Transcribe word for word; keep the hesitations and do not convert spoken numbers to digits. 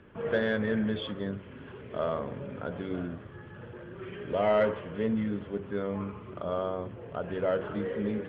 fan in Michigan. Um, I do large venues with them. Uh, I did Arts Beats and Eats